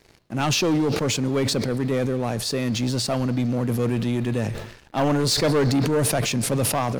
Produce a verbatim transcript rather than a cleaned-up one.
And I'll show you a person who wakes up every day of their life saying, Jesus, I want to be more devoted to you today. I want to discover a deeper affection for the Father.